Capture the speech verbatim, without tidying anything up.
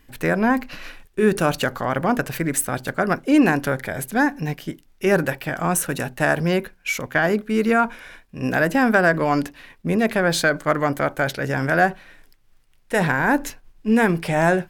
térnek, ő tartja karban, tehát a Philips tartja karban, innentől kezdve neki érdeke az, hogy a termék sokáig bírja, ne legyen vele gond, minél kevesebb karbantartás legyen vele, tehát nem kell